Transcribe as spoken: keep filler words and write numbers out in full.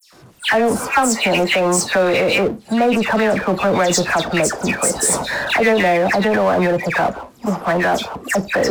I don't fancy anything, so it, it may be coming up to a point where I just have to make some choices. I don't know. I don't know what I'm going to pick up. We'll find out, I suppose.